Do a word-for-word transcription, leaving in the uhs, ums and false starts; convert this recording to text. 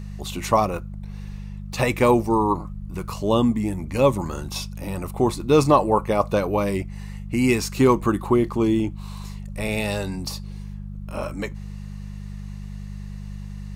was to try to take over the Colombian government, and of course it does not work out that way. He is killed pretty quickly, and uh,